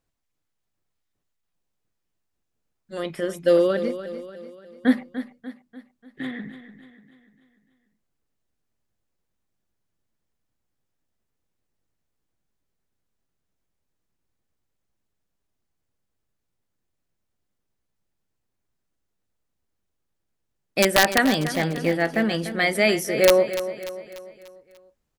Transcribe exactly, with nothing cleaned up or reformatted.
Muitas dores. Exatamente, amiga, exatamente. Mas é isso. Eu,